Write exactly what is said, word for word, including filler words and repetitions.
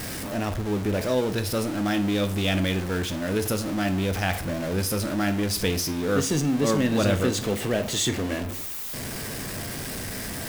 And how people would be like, oh, this doesn't remind me of the animated version, or this doesn't remind me of Hackman, or this doesn't remind me of Spacey, or this isn't this or man whatever. Is a physical threat to Superman.